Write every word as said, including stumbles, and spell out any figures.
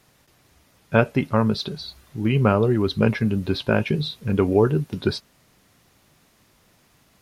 At the armistice, Lee-Mallory was mentioned in dispatches and awarded the Distinguished Service Medal.